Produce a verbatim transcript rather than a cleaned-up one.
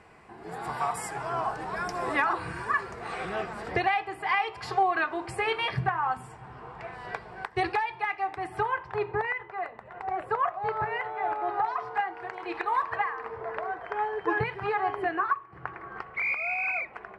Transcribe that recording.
Ja. Der hat ein Eid geschworen. Wo sehe ich das? Der geht gegen besorgte Bürger. Besorgte Bürger, die da stehen für ihre Grundrechte. Und ihr führt sie ab.